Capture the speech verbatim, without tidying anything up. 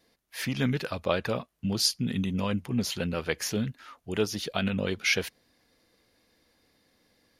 Viele Mitarbeiter mussten in die neuen Bundesländer wechseln oder sich eine neue Beschäftigung suchen.